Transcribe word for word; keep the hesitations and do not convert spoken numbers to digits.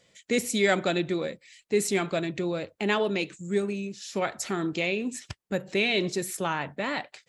This year, I'm going to do it. This year, I'm going to do it. And I would make really short-term gains, but then just slide back